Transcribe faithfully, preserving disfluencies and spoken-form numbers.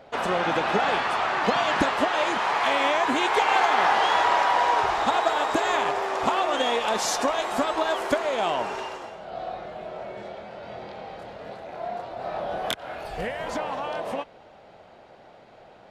Throw to the plate. Play at the plate, and he got him. How about that? Holliday, a strike from left field. Here's a